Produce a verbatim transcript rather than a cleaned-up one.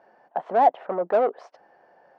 A threat from a ghost.